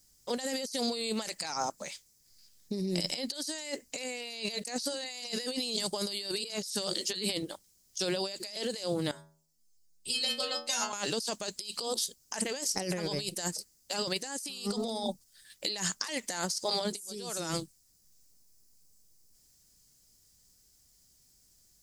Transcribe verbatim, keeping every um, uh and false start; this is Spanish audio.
una desviación muy marcada, pues. Uh-huh. Entonces, eh, en el caso de, de mi niño, cuando yo vi eso, yo dije, no, yo le voy a caer de una. Y le colocaba los zapaticos al revés, al las revés. gomitas. Las gomitas así uh-huh. como en las altas, como el tipo sí, Jordan. Sí.